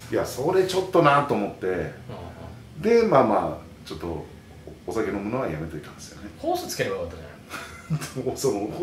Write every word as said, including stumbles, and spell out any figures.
いやそれちょっとなと思って、でまあまあちょっとお酒飲むのはやめといたんですよね。ホースつければよかったじゃない。その